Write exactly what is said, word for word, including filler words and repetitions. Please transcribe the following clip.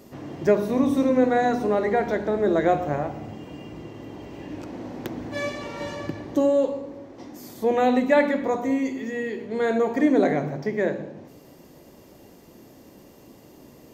जब शुरू शुरू में मैं सोनालिका ट्रैक्टर में लगा था तो सोनालिका के प्रति मैं नौकरी में लगा था, ठीक है।